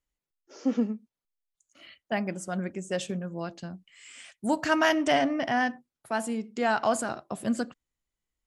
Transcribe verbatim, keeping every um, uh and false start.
Danke, das waren wirklich sehr schöne Worte. Wo kann man denn äh, quasi dir außer auf Instagram